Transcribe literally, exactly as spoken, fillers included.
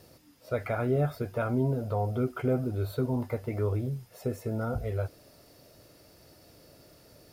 Sa carrière se termine dans deux clubs de seconde catégorie, Cesena et Lazio.